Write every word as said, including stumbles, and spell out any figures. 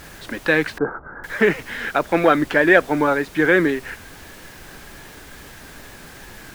C'est mes textes. Apprends-moi à me caler, apprends-moi à respirer, mais